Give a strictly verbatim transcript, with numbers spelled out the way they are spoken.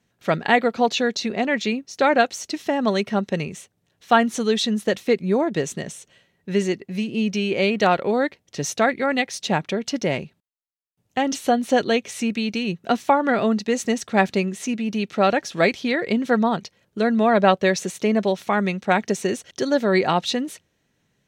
From agriculture to energy, startups to family companies. Find solutions that fit your business. Visit V E D A dot org to start your next chapter today. And Sunset Lake C B D, a farmer-owned business crafting C B D products right here in Vermont. Learn more about their sustainable farming practices, delivery options,